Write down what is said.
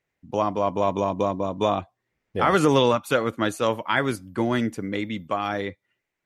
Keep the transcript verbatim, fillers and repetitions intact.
blah, blah, blah, blah, blah, blah, blah. Yeah. I was a little upset with myself. I was going to maybe buy